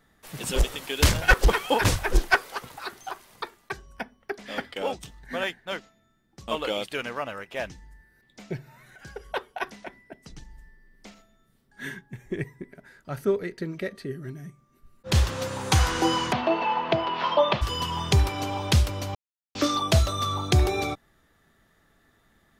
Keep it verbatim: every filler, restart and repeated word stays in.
Is there anything good in there? Oh god. Oh, Renee, no! Oh, oh look, god. He's doing a runner again. I thought it didn't get to you, Renee.